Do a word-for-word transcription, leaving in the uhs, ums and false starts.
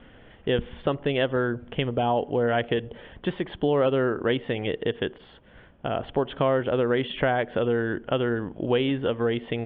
if something ever came about where I could just explore other racing, if it's uh, sports cars, other racetracks, other other ways of racing,